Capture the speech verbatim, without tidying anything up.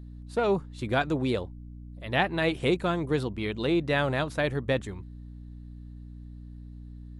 So she got the wheel, and at night Hakon Grizzlebeard laid down outside her bedroom.